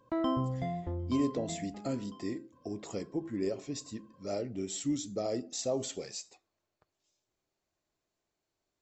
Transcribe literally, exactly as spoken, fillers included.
Il est ensuite invité au très populaire festival de South by Southwest.